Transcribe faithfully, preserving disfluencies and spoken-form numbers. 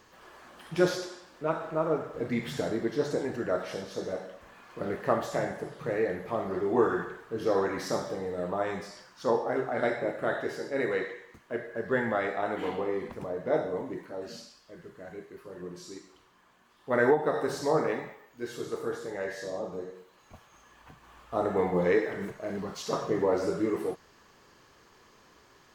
just not, not a, a deep study, but just an introduction so that when it comes time to pray and ponder the word, there's already something in our minds. So I, I like that practice. And anyway, I, I bring my Anuma Way to my bedroom because I look at it before I go to sleep. When I woke up this morning, this was the first thing I saw, the Anuma Way, and, and what struck me was the beautiful